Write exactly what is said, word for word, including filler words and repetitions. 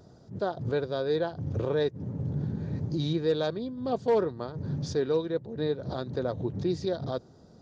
verdadera red, y de la misma forma se logre poner ante la justicia a